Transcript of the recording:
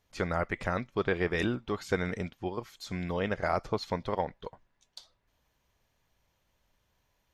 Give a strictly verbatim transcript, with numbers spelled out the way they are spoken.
International bekannt wurde Revell durch seinen Entwurf zum neuen Rathaus von Toronto.